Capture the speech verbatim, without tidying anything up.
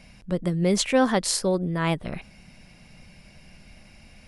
But the minstrel had sold neither.